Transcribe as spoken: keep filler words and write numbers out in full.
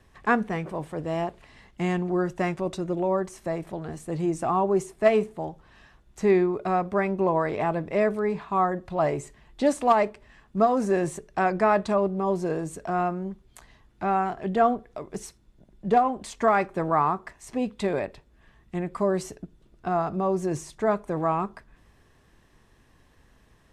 I'm thankful for that, and we're thankful to the Lord's faithfulness, that He's always faithful to uh, bring glory out of every hard place. Just like Moses, uh, God told Moses, um, uh, don't, don't strike the rock, speak to it. And of course, uh, Moses struck the rock,